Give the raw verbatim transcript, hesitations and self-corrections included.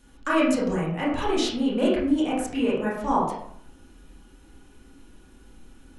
I am to blame, and punish me, make me expiate my fault.